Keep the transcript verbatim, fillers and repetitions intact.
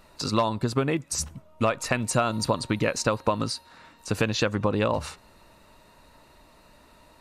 as long, because we'll need like ten turns once we get stealth bombers to finish everybody off.